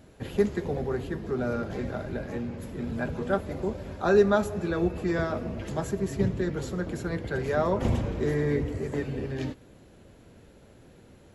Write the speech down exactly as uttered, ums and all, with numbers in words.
Gente como por ejemplo la, la, la, el, el narcotráfico, además de la búsqueda más eficiente de personas que se han extraviado eh, en el, en el